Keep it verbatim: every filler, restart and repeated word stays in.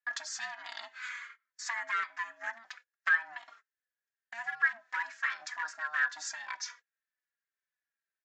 to see me, so that they wouldn't find me. Even my boyfriend wasn't allowed to see it.